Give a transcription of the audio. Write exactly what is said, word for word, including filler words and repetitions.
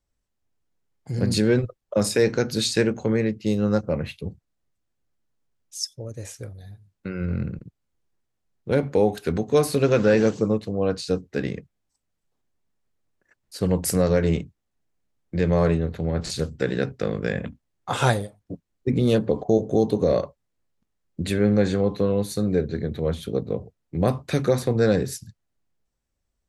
まあ、うん、自分の生活してるコミュニティの中の人、そうですよね。うん、がやっぱ多くて、僕はそれが大学の友達だったり、そのつながりで周りの友達だったりだったので、はい。的にやっぱ高校とか、自分が地元の住んでる時の友達とかと全く遊んでないですね。